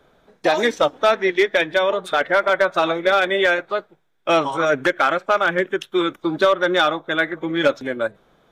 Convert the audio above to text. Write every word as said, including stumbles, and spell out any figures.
त्यांनी सत्ता दिली, त्यांच्यावर काठ्या काठ्या चालवल्या आणि याचं जे कारस्थान आहे ते तुमच्यावर त्यांनी आरोप केला की तुम्ही रचलेला आहे.